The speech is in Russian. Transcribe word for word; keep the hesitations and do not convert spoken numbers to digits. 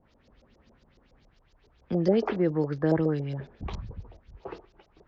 дай тебе бог здоровья